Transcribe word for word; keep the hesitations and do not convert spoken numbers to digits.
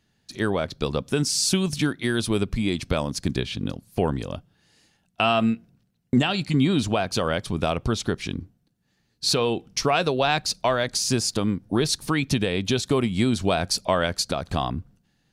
earwax buildup. Then soothe your ears with a pH balance conditioner formula. Um, now you can use WaxRx without a prescription. So try the WaxRx system risk-free today. Just go to use wax R X dot com.